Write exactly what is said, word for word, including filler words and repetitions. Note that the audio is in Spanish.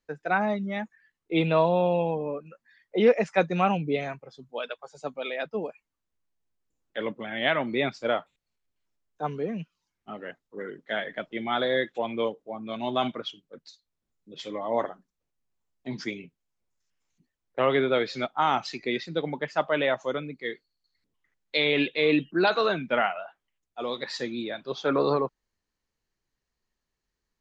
extraña y no, no ellos escatimaron bien el presupuesto para esa pelea, tú ves. Que lo planearon bien, ¿será? También. Ok, porque escatimar es cuando, cuando no dan presupuesto, cuando se lo ahorran. En fin. Claro que te estaba diciendo. Ah, sí, que yo siento como que esa pelea fueron de que el, el plato de entrada a lo que seguía. Entonces los dos los